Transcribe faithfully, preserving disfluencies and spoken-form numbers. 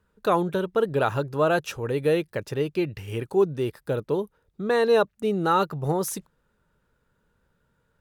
counter पर ग्राहक द्वारा छोड़े गए कचरे के ढेर को देख कर तो मैंने अपनी नाक भौं सिक